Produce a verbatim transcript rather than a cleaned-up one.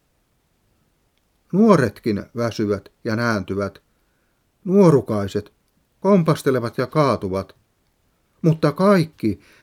Nuoretkin väsyvät ja nääntyvät. Nuorukaiset kompastelevat ja kaatuvat. Mutta kaikki